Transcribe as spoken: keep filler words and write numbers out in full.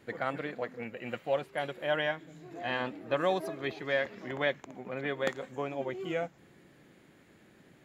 the country, like in the, in the forest kind of area, and the roads which were we were when we were going over here,